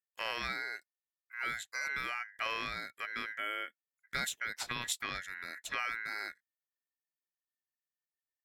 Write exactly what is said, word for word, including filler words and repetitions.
That's my first time in that time, man.